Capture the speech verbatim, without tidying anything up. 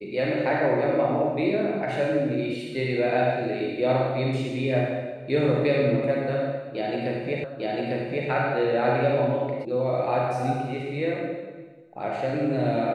يعمل حاجة ويبقى مأمور بيها عشان يشتري بقى أكل يعرف يمشي بيها، يهرب بيها من المكان ده. يعني كان في يعني كان في حد قعد يجمع نقط كتير، اللي هو قعد سنين كتير فيها عشان